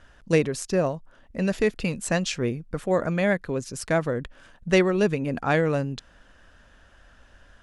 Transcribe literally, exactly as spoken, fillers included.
Later still, in the fifteenth century, before America was discovered, they were living in Ireland.